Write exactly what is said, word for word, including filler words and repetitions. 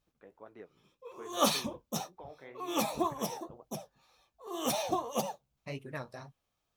cái quan điểm thuê cũng có cái hay chỗ nào ta?